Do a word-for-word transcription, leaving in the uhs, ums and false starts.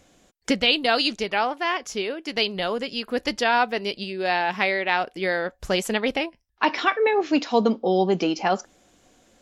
Did they know you did all of that too? Did they know that you quit the job and that you uh, hired out your place and everything? I can't remember if we told them all the details.